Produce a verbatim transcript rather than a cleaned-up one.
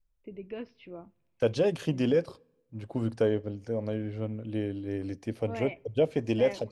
T'es des gosses, tu vois. T'as déjà écrit des lettres? Du coup, vu que t'avais, on a eu jeune- les, les, les téléphones jeunes, Ouais. t'as déjà fait des lettres à Ben,